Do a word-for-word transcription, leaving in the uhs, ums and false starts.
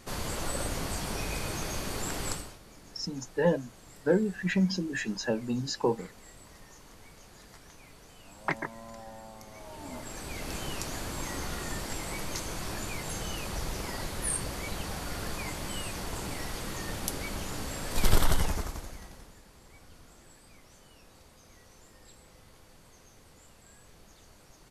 Since then, very efficient solutions have been discovered.